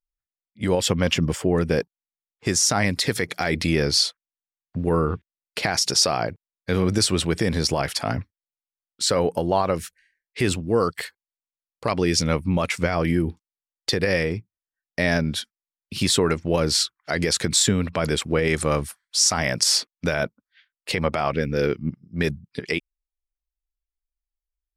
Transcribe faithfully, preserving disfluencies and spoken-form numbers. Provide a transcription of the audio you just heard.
you also mentioned before that his scientific ideas were cast aside. And this was within his lifetime. So a lot of his work probably isn't of much value today. And he sort of was, I guess, consumed by this wave of science that came about in the mid eighties.